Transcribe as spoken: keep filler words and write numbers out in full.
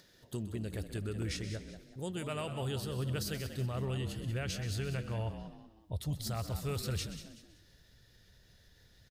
Tudunk mind a kettőből bőséggel. Gondolj bele abba, hogy, az, hogy beszélgettünk már róla, hogy egy, egy versenyzőnek a, a cuccát, a fölszerelését